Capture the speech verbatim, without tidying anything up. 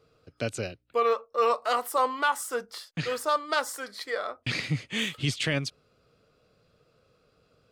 That's it. But uh, uh, it's a message. There's a message here. He's trans.